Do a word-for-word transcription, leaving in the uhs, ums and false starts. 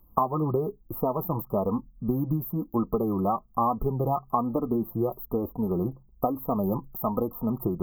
അവളുടെ ശവസംസ്കാരം B B C ഉൾപ്പെടെയുള്ള ആഭ്യന്തര അന്തർദേശീയ സ്റ്റേഷനുകളിൽ തത്സമയം സംപ്രേഷണം ചെയ്തു.